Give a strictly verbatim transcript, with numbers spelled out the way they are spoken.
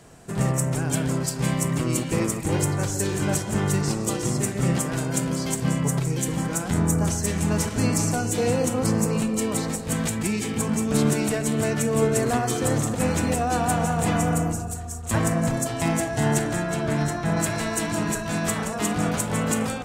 Y te muestras en las noches más serenas, porque tú cantas en las risas de los niños y tu luz brilla en medio de las estrellas.